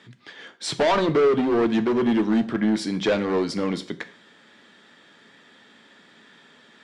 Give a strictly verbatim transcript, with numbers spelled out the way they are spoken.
Spawning ability, or the ability to reproduce in general, is known as fecundity.